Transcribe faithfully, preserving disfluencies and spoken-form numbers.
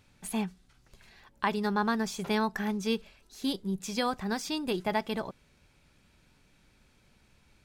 せん。ありのままの自然を感じ、非日常を楽しんでいただける